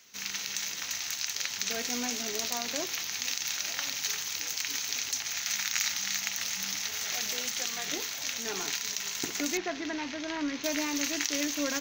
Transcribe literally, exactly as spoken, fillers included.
दो चम्मच धनिया पाउडर और दो चम्मच नमक। क्योंकि सब्ज़ी बनाते समय हमेशा ध्यान रखें तेल थोड़ा